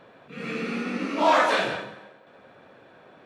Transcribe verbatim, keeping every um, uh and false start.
Martin!